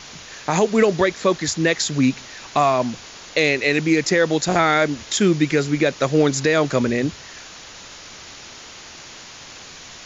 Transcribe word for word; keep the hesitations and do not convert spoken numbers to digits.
I hope we don't break focus next week. Um, and, and it'd be a terrible time, too, because we got the Horns Down coming in.